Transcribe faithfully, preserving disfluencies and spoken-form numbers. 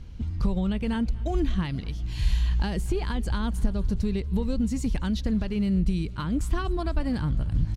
Corona genannt unheimlich. Sie als Arzt, Herr Doktor Thuili, wo würden Sie sich anstellen, bei denen, die Angst haben oder bei den anderen?